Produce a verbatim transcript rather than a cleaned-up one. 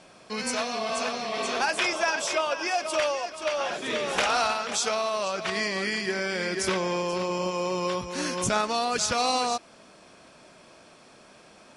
عزیزم شادی تو، عزیزم شادی تو تماشا